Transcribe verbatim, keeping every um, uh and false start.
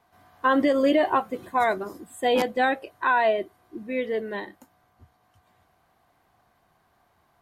"I'm the leader of the caravan," said a dark-eyed, bearded man.